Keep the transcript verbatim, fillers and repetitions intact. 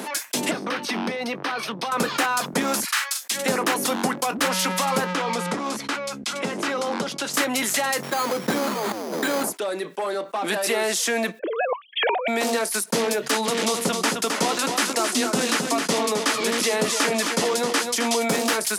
Я вру тебе не по зубам, это абьюз. Я рвал свой путь, подошивал, это мой груз. Я делал то, что всем нельзя, это мой плюс. Плюс, кто не понял, повторюсь. Ведь я еще не... Меня все склонят улыбнуться, будто подвиг нас ехали по тону. Ведь я еще не понял, чему меня все